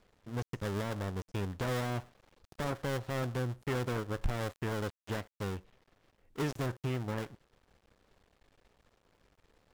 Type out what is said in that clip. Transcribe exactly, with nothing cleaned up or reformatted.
Mystical Lum on the team. Doa, Sparkle, Honden, Fielder, Rappel, Fielder, Jexley. Is their team right?